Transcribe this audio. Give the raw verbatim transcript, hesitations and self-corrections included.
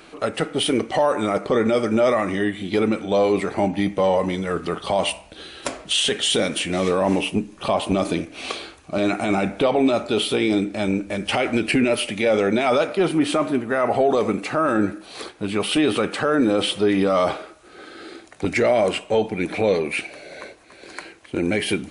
I took this thing apart and I put another nut on here. You can get them at Lowe's or Home Depot. I mean, they're they're cost six cents. You know, they're almost cost nothing. And and I double nut this thing and and and tighten the two nuts together. And now that gives me something to grab a hold of and turn. As you'll see, as I turn this, the uh, the jaws open and close. So it makes it